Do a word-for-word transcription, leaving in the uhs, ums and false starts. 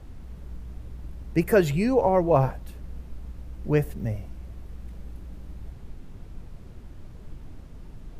Because you are what? With me.